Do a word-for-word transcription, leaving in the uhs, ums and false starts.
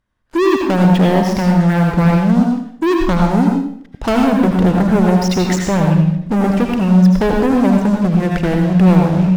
Leopold dressed on around Brian. Leopold? Paula looked over her lips to explain, when Mister King's portly handsome figure appeared in the doorway.